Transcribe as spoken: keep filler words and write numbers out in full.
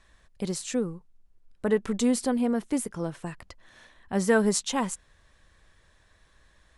It is true, but it produced on him a physical effect, as though his chest